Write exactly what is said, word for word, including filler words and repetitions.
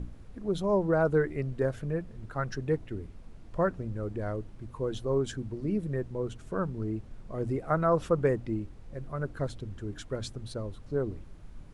It was all rather indefinite and contradictory, partly, no doubt, because those who believe in it most firmly are the analphabeti and unaccustomed to express themselves clearly.